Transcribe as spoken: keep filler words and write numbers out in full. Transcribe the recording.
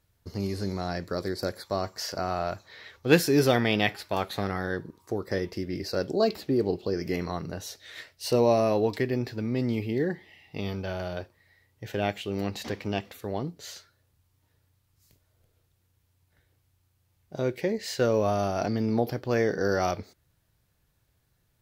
I'm using my brother's Xbox. Uh, well, this is our main Xbox on our four K T V, so I'd like to be able to play the game on this. So uh, we'll get into the menu here, and uh, if it actually wants to connect for once. Okay, so uh, I'm in multiplayer, or uh,